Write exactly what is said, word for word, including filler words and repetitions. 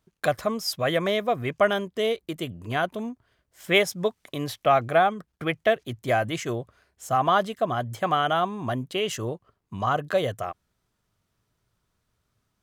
कथं स्वयमेव विपणन्ते इति ज्ञातुं फेस्बुक्, इन्स्टाग्राम्, ट्विट्टर् इत्यादिषु सामाजिकमाध्यमानां मञ्चेषु मार्गयताम्।